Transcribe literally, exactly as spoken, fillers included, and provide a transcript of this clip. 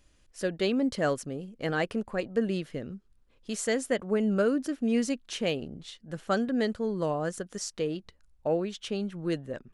So Damon tells me, and I can quite believe him, he says that when modes of music change, the fundamental laws of the state always change with them.